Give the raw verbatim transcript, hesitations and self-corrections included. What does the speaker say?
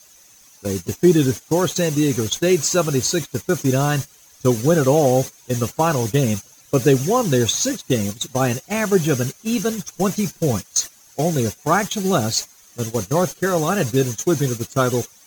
They defeated, of course, San Diego State seventy-six to fifty-nine to win it all in the final game. But they won their six games by an average of an even twenty points, only a fraction less than what North Carolina did in sweeping to the title